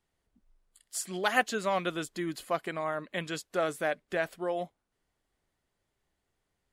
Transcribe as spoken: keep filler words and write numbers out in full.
latches onto this dude's fucking arm and just does that death roll.